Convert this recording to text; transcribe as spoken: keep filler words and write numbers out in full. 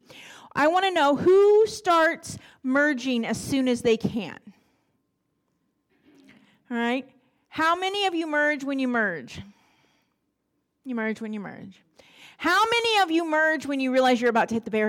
I want to know who starts merging as soon as they can. All right? How many of you merge when you merge? You merge when you merge. How many of you merge when you realize you're about to hit the barrier?